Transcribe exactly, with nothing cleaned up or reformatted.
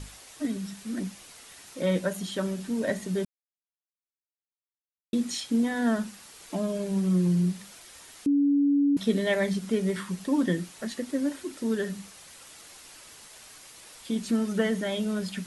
Exatamente. É, eu assistia muito S B T e tinha um... aquele negócio de T V Futura. Acho que é T V Futura. Que tinha uns desenhos, tipo,